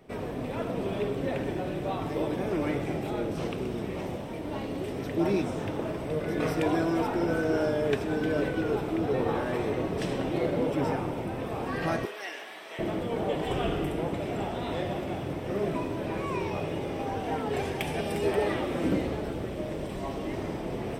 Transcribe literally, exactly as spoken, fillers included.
Scurino, se abbiamo lo scuro, non ci siamo. Fate bene.